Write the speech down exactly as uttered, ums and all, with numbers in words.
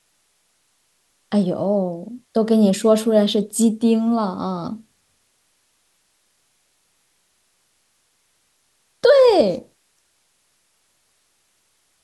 哎呦，都给你说出来是鸡丁了啊！对，